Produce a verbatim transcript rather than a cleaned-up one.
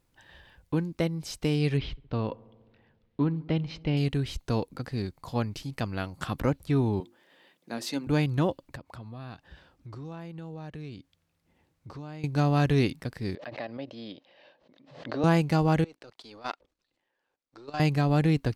運転している人運転している人ก็คือคนที่กำลังขับรถอยู่เราเชื่อมด้วยโนะกับคำว่า具合の悪い具合が悪いก็คืออาการไม่ดี具合が悪い時は具合が悪い時